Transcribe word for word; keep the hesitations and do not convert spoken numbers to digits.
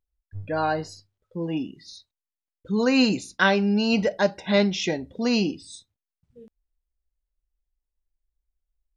Guys, please. Please, I need attention, please.